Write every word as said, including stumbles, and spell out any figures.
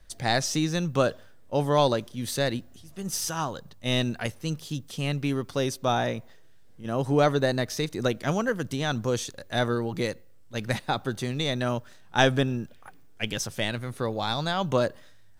past season, but overall, like you said, he, he's been solid. And I think he can be replaced by, you know, whoever that next safety. Like, I wonder if a Deion Bush ever will get, like, that opportunity. I know I've been, I guess, a fan of him for a while now, but